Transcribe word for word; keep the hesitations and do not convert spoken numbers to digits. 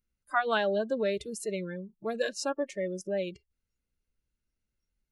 Carlyle led the way to a sitting room, where the supper tray was laid.